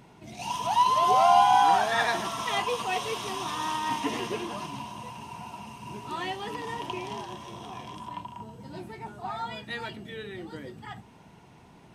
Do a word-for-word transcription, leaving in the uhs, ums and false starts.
Happy fourth of July. Oh, it wasn't that good. It looks like a phone. Hey, my computer didn't break.